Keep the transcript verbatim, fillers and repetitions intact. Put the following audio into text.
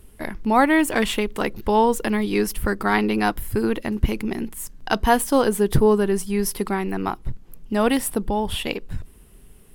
Mortars are shaped like bowls and are used for grinding up food and pigments. A pestle is the tool that is used to grind them up. Notice the bowl shape.